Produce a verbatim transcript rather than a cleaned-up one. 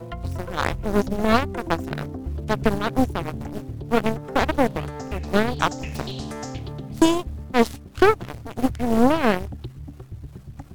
July, there was no professor, Doctor Martin Sutherland, with incredible breadth of learned expertise. He was proven that you can learn